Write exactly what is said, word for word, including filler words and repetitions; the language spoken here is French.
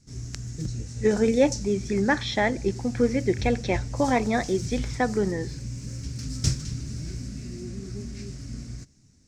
Le relief des îles Marshall est composé de calcaire corallien et d'îles sablonneuses.